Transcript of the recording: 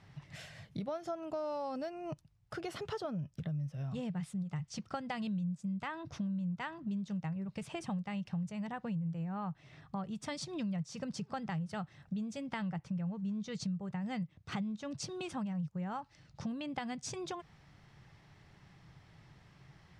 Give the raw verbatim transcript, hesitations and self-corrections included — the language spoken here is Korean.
이번 선거는 크게 삼 파전이라면서요. 예, 맞습니다. 집권당인 민진당, 국민당, 민중당 이렇게 세 정당이 경쟁을 하고 있는데요. 어, 이천십육 년 지금 집권당이죠. 민진당 같은 경우 민주진보당은 반중 친미 성향이고요. 국민당은 친중